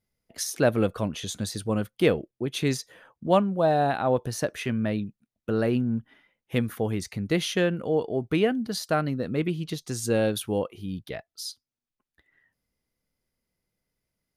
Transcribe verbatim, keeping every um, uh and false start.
Next level of consciousness is one of guilt, which is one where our perception may blame him for his condition or, or be understanding that maybe he just deserves what he gets.